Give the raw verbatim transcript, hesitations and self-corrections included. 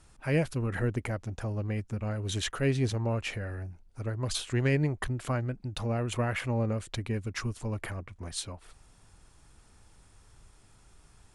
I afterward heard the captain tell the mate that I was as crazy as a March hare, and that I must remain in confinement until I was rational enough to give a truthful account of myself.